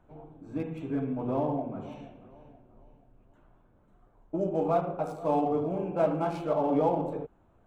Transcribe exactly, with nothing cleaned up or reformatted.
ذکر مدامش. او بود از سابقون در نشر آیات